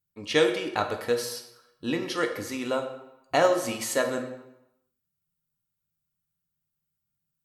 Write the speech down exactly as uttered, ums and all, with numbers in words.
Jody Abacus, Lindrick Zila, L Z seven,